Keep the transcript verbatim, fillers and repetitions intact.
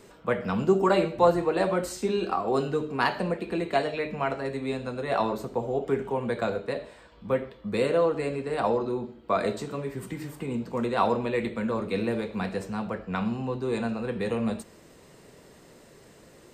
But ನಮ್ಮದು ಕೂಡ ಇಂಪಾಸಿಬಲೇ. But still ಒಂದು ಮ್ಯಾಥಮೆಟಿಕಲಿ ಕ್ಯಾಲ್ಕುಲೇಟ್ ಮಾಡ್ತಾ ಇದ್ದೀವಿ ಅಂತಂದರೆ ಅವ್ರು ಸ್ವಲ್ಪ ಹೋಪ್ ಇಟ್ಕೊಳ್ಬೇಕಾಗತ್ತೆ. ಬಟ್ ಬೇರೆಯವ್ರದ್ದು ಏನಿದೆ ಅವ್ರದ್ದು ಹೆಚ್ಚು ಕಮ್ಮಿ ಫಿಫ್ಟಿ ಫಿಫ್ಟಿ ನಿಂತ್ಕೊಂಡಿದೆ, ಅವ್ರ ಮೇಲೆ ಡಿಪೆಂಡು, ಅವ್ರು ಗೆಲ್ಲೇಬೇಕು ಮ್ಯಾಚಸ್ನ. ಬಟ್ ನಮ್ಮದು ಏನಂತಂದರೆ ಬೇರೆಯವ್ರ ಮ್ಯಾಚ್